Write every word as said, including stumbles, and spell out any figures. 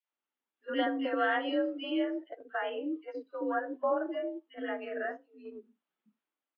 Durante varios días el país estuvo al borde de la guerra civil.